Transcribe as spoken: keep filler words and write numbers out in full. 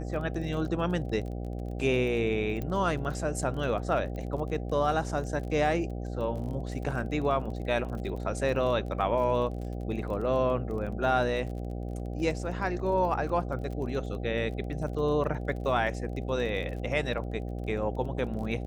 atención he tenido últimamente que no hay más salsa nueva, ¿sabes? Es como que toda la salsa que hay son músicas antiguas, música de los antiguos salseros, Héctor Lavoe, Willy Colón, Rubén Blades. Y eso es algo, algo bastante curioso. ¿Qué, qué piensas tú respecto a ese tipo de, de género que quedó como que muy